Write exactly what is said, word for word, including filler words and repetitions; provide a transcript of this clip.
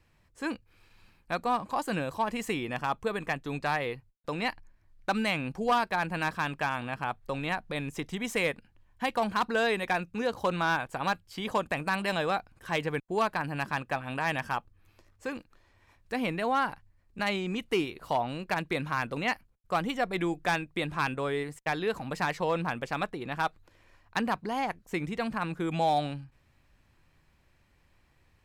ซึ่งแล้วก็ข้อเสนอข้อที่สี่นะครับเพื่อเป็นการจูงใจตรงเนี้ยตำแหน่งผู้ว่าการธนาคารกลางนะครับตรงเนี้ยเป็นสิทธิพิเศษให้กองทัพเลยในการเลือกคนมาสามารถชี้คนแต่งตั้งได้เลยว่าใครจะเป็นผู้ว่าการธนาคารกลางได้นะครับซึ่งจะเห็นได้ว่าในมิติของการเปลี่ยนผ่านตรงเนี้ยก่อนที่จะไปดูการเปลี่ยนผ่านโดยการเลือกของประชาชนผ่านประชามตินะครับอันดับแรกสิ่งที่ต้องทำคือมอง